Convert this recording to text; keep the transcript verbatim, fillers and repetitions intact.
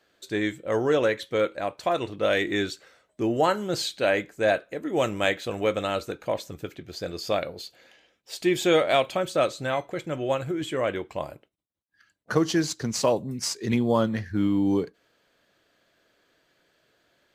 Steve, a real expert. Our title today is The One Mistake That Everyone Makes on Webinars That Cost Them fifty percent of Sales. Steve, sir, our time starts now. Question number one, who is your ideal client? Coaches, consultants, anyone who